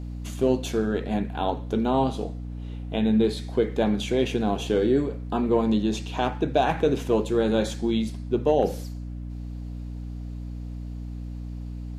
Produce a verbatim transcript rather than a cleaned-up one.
filter and out the nozzle. And in this quick demonstration I'll show you, I'm going to just cap the back of the filter as I squeeze the bulb.